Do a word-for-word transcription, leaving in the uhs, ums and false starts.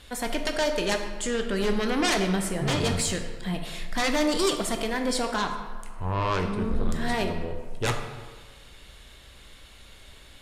酒と書いて薬中というものもありますよね、うん、薬酒、はい、体にいいお酒なんでしょうか。はい、ということなんですけども、はい、薬